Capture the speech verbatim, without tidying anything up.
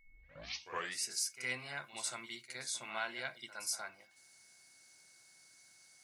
Países: Kenia, Mozambique, Somalia y Tanzania.